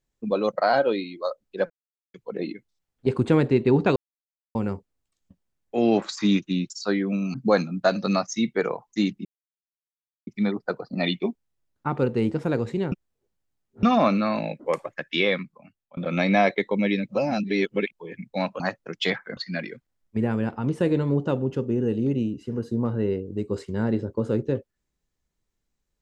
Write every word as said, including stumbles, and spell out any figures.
un valor raro y va a ir a por ello. Y escúchame, ¿te, te gusta o no? Uf, sí, sí, soy un, bueno, un tanto no así, pero sí, sí, sí me gusta cocinar. ¿Y tú? Ah, pero ¿te dedicas a la cocina? No, no, por pasatiempo. Cuando no hay nada que comer y no puedo, Android, pues me pongo con maestro chef, cocinario. Mirá, mirá, a mí sabe que no me gusta mucho pedir delivery, siempre soy más de, de cocinar y esas cosas, ¿viste?